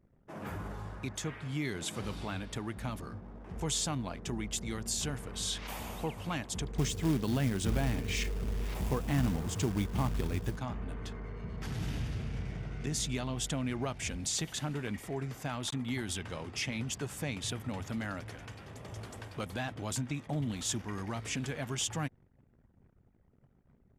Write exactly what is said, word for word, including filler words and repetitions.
It took years for the planet to recover, for sunlight to reach the Earth's surface, for plants to push through the layers of ash, for animals to repopulate the continent. This Yellowstone eruption six hundred forty thousand years ago changed the face of North America. But that wasn't the only super eruption to ever strike.